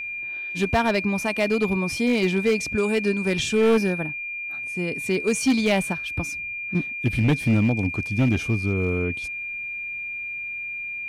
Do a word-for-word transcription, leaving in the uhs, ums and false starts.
Je pars avec mon sac à dos de romancier et je vais explorer de nouvelles choses. Voilà, c'est, c'est aussi lié à ça, je pense. Et puis mettre finalement dans le quotidien des choses euh, qui